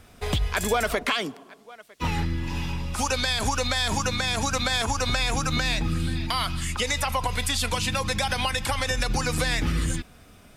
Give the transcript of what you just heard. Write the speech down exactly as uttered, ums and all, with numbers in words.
I be one of a kind. Who the man, who the man, who the man, who the man, who the man, who the man? Uh, you need time for competition, cause you know we got the money coming in the bullet van.